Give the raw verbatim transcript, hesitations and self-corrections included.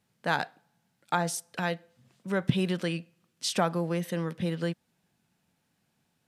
that I, I repeatedly struggle with and repeatedly